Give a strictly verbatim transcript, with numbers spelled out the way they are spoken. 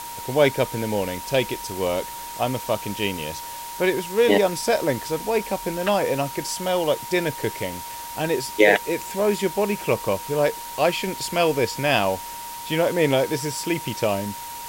I can wake up in the morning, take it to work. I'm a fucking genius. But it was really yeah. unsettling because I'd wake up in the night and I could smell like dinner cooking, and it's yeah. it, it throws your body clock off. You're like, I shouldn't smell this now. Do you know what I mean? Like, this is sleepy time.